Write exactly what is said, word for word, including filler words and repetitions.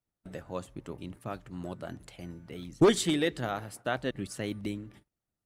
the hospital, in fact more than ten days, which he later started residing